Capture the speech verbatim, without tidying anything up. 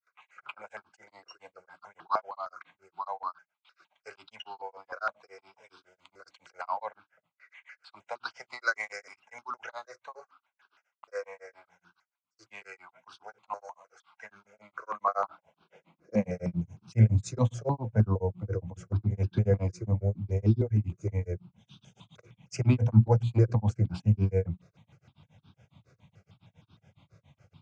la gente viendo en guagua, de guagua, el equipo de arte, el, el, el entrenador, son tanta gente la que está involucrada en esto eh, y que por supuesto tienen un rol más eh, silencioso, pero, pero por supuesto que estoy agradecido de ellos y que sin ellos tampoco sería esto posible, así que